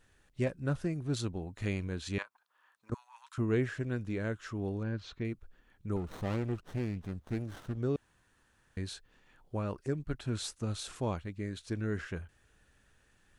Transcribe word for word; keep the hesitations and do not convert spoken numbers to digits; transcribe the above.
Yet nothing visible came as yet, no alteration in the actual landscape, no sign of change in things familiar, while impetus thus fought against inertia.